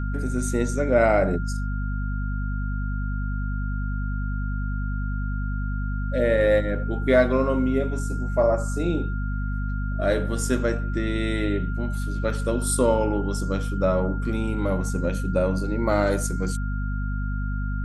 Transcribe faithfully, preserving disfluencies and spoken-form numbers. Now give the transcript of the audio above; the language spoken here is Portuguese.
das ciências agrárias. É, porque a agronomia, você for falar assim, aí você vai ter, você vai estudar o solo, você vai estudar o clima, você vai estudar os animais, você vai